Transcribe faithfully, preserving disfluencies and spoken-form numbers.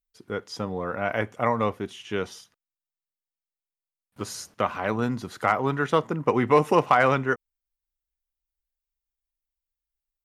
that's similar. I I don't know if it's just the the Highlands of Scotland or something, but we both love Highlander.